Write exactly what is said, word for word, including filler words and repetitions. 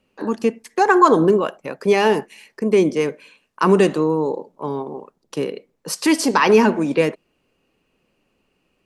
뭐 이렇게 특별한 건 없는 것 같아요. 그냥 근데 이제 아무래도 어 이렇게 스트레치 많이 하고 이래야